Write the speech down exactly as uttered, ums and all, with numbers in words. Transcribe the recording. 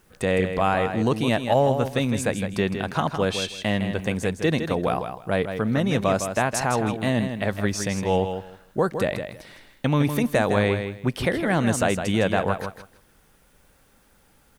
day by looking at all the things that you didn't accomplish and the things that didn't go well, right? For many of us, that's how we end every single workday. And when we think that way, we carry around this idea that we're